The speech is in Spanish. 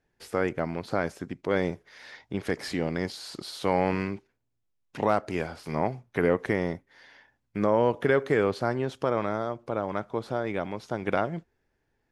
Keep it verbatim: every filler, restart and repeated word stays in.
respuesta, digamos, a este tipo de infecciones son rápidas, ¿no? Creo que, no creo que dos años para una, para una cosa, digamos, tan grave.